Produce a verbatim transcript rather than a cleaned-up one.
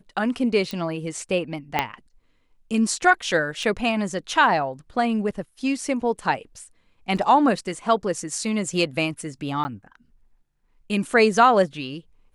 unconditionally his statement that, in structure, Chopin is a child playing with a few simple types, and almost as helpless as soon as he advances beyond them. In phraseology,